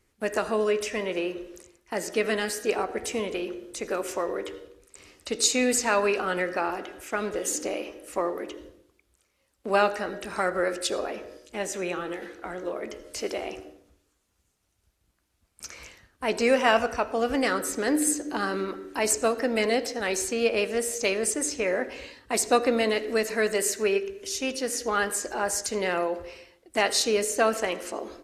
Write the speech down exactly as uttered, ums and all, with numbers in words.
But the Holy Trinity has given us the opportunity to go forward, to choose how we honor God from this day forward. Welcome to Harbor of Joy as we honor our Lord today. I do have a couple of announcements. Um, I spoke a minute, and I see Avis Davis is here. I spoke a minute with her this week. She just wants us to know that she is so thankful